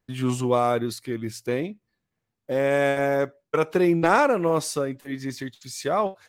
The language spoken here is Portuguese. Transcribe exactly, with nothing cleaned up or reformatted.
de usuários que eles têm, é, para treinar a nossa inteligência artificial,